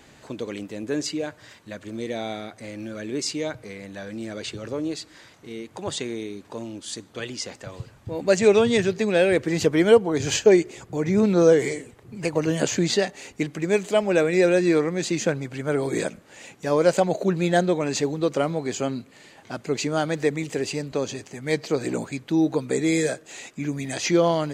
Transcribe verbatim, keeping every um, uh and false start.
junto con la Intendencia, la primera en Nueva Helvecia, en la avenida Valle Ordóñez. Eh, ¿Cómo se conceptualiza esta obra? Bueno, Valle Ordóñez, yo tengo una larga experiencia, primero porque yo soy oriundo de, de Colonia Suiza, y el primer tramo de la avenida Valle Ordóñez se hizo en mi primer gobierno. Y ahora estamos culminando con el segundo tramo, que son aproximadamente mil trescientos este, metros de longitud, con veredas, iluminación.